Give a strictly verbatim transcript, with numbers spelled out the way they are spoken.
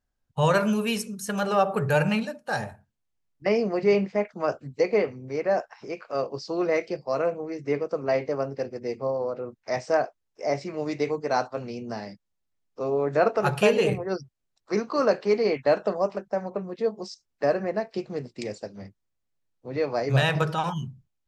Horror movie से मतलब आपको डर नहीं लगता है? नहीं, मुझे इनफैक्ट देखे, मेरा एक अ, उसूल है कि हॉरर मूवीज देखो तो लाइटें बंद करके देखो, और ऐसा ऐसी मूवी देखो कि रात भर नींद ना आए। तो डर तो लगता है, अकेले? लेकिन मुझे बिल्कुल अकेले डर तो बहुत लगता है, मगर मुझे उस डर में ना किक मिलती है असल में, मुझे वाइब मैं आता है। बताऊं,